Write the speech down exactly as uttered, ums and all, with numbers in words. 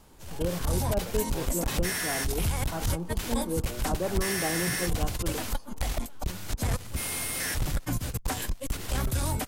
Their high surface reflectance values are consistent with other known dimensional gastroliths.